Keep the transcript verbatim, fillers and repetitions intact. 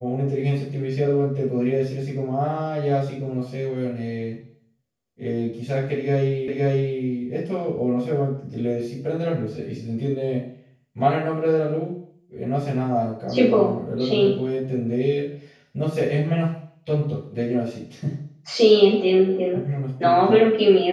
una inteligencia artificial, weón, te podría decir así como, ah, ya, así como, no sé, weón, eh, eh, quizás quería ir, quería ir esto, o no sé, weón, le decís prende las luces, y si te entiende mal el nombre de la luz, eh, no hace nada, en Sí, po, cambio, el otro te sí, puede entender, no sé, es menos tonto, de que no así, sí, entiendo, entiendo. es menos No, tonto. pero qué miedo.